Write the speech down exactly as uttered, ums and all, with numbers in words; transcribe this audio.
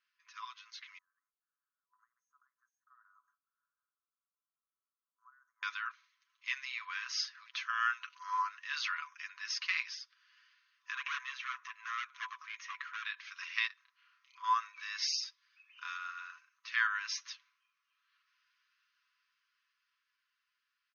Intelligence community. Somebody just screwed up. One or the other in the U S who turned on Israel in this case. And again, Israel did not publicly take credit for the hit on this uh, terrorist